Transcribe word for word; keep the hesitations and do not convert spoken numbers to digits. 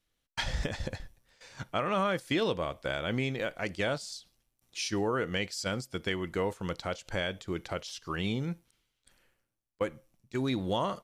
I don't know how I feel about that. I mean, I guess, sure, it makes sense that they would go from a touchpad to a touch screen. But do we want